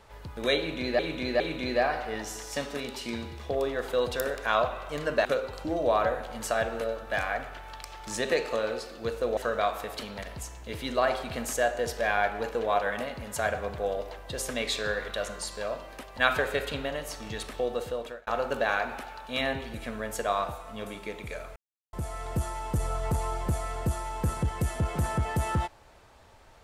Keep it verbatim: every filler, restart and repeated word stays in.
The way you do that, you do that, you do that is simply to pull your filter out in the bag, put cool water inside of the bag, zip it closed with the water for about fifteen minutes. If you'd like, you can set this bag with the water in it inside of a bowl just to make sure it doesn't spill. And after fifteen minutes, you just pull the filter out of the bag and you can rinse it off and you'll be good to go.